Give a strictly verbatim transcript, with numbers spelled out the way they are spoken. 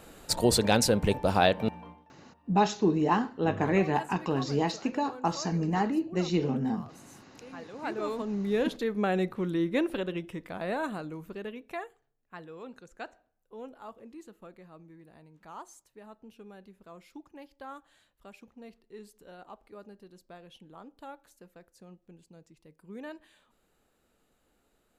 das große Ganze im Blick behalten. Va estudiar la carrera eclesiàstica al Seminari de Girona. Hallo, hallo. Von mir steht meine Kollegin Friederike Geier. Hallo Friederike. Hallo und grüß Gott. Und auch in dieser Folge haben wir wieder einen Gast. Wir hatten schon mal die Frau Schuknecht da. Frau Schuknecht ist äh, Abgeordnete des Bayerischen Landtags der Fraktion Bündnis neunzig der Grünen.